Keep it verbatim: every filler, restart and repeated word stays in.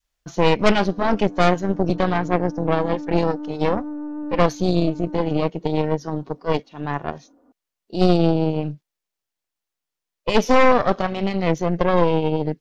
Sí, bueno, supongo que estás un poquito más acostumbrado al frío que yo, pero sí, sí te diría que te lleves un poco de chamarras. Y eso, o también en el centro del